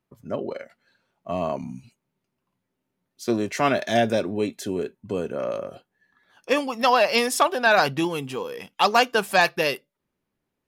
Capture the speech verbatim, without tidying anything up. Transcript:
of nowhere. Um, so they're trying to add that weight to it, but uh, and no, and it's something that I do enjoy. I like the fact that